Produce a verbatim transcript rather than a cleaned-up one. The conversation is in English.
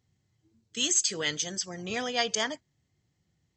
These two engines were nearly identical.